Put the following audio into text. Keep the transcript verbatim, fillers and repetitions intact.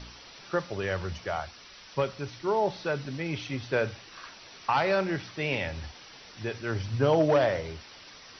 cripple the average guy. But this girl said to me, she said, I understand that there's no way